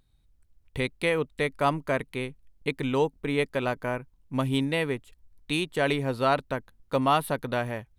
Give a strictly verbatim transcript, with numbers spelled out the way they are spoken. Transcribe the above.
ਠੇਕੇ ਉਤੇ ਕੰਮ ਕਰਕੇ ਇਕ ਲੋਕ-ਪ੍ਰਿਯ ਕਲਾਕਾਰ ਮਹੀਨੇ ਵਿਚ ਤੀਹ ਚਾਲ੍ਹੀ ਹਜ਼ਾਰ ਤੱਕ ਕਮਾ ਸਕਦਾ ਹੈ.